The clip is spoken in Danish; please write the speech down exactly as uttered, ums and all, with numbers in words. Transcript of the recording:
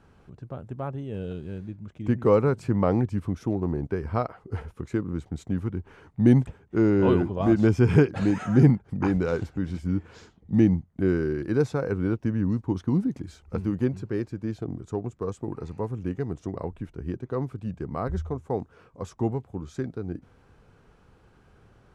Det er bare det, er bare det jeg, jeg lidt måske... Det gør der til mange af de funktioner, man en dag har. For eksempel, hvis man sniffer det. Men... Øh, oh, jo, men, altså, men, men, men, ej, spøg til side. Men øh, ellers så er det netop det, vi er ude på, skal udvikles. Altså, det er jo igen tilbage til det, som Torbens spørgsmål. Altså, hvorfor lægger man sådan nogle afgifter her? Det gør man, fordi det er markedskonform og skubber producenterne